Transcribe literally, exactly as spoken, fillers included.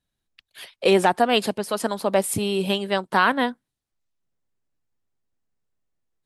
Exatamente. A pessoa, se não souber se reinventar, né?